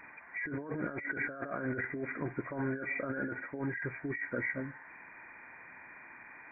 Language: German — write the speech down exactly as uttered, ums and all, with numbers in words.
Sie wurden als Gefährder eingestuft und bekommen jetzt eine elektronische Fußfessel.